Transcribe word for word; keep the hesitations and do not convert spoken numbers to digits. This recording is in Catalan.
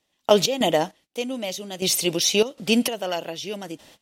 El gènere té només una distribució dintre de la regió mediterrània.